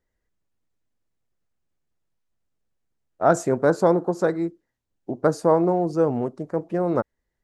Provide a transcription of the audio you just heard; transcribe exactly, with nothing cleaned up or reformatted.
Assim, o pessoal não consegue. O pessoal não usa muito em campeonato.